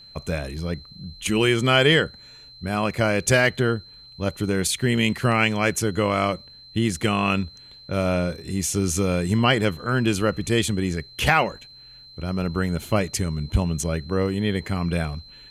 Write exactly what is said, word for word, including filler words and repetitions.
about that. He's like, Julia's not here. Malachi attacked her, left her there screaming, crying, lights go out. He's gone. Uh, he says uh, he might have earned his reputation, but he's a coward. But I'm going to bring the fight to him. And Pillman's like, bro, you need to calm down.